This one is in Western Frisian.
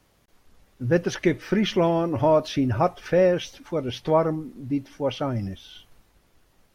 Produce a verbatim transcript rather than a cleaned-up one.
Wetterskip Fryslân hâldt syn hart fêst foar de stoarm dy't foarsein is.